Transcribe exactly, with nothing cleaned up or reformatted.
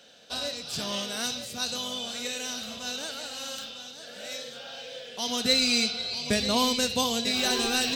جانم فدای رهبرم. آماده ای به نام والی الولی